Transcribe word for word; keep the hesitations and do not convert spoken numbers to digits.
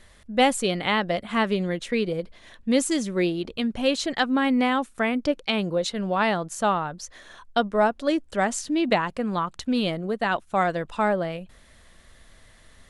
Bessie and Abbott having retreated, Missus Reed, impatient of my now frantic anguish and wild sobs, abruptly thrust me back and locked me in without farther parley.